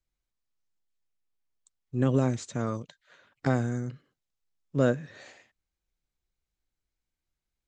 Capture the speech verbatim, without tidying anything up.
No lies told. Um, but